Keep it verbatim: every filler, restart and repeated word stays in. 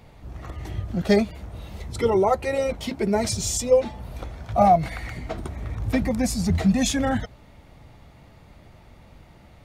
Okay, it's gonna lock it in, keep it nice and sealed. Um, think of this as a conditioner.